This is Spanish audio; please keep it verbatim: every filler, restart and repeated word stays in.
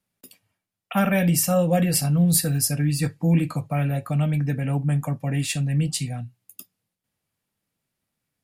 Ha realizado varios anuncios de servicios públicos para la Economic Development Corporation de Michigan.